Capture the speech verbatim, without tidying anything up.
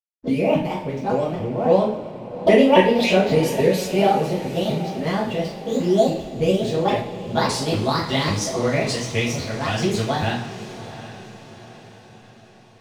You're back with going roll. Dirty Rocky showcase their skills at the games. Now just eight days away. Busting lockdowns, orders, as cases for fuzzies or whatnot.